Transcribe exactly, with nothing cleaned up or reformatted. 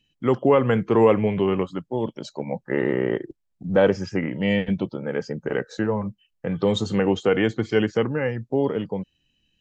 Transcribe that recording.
lo cual me entró al mundo de los deportes, como que dar ese seguimiento, tener esa interacción. Entonces me gustaría especializarme ahí por el contexto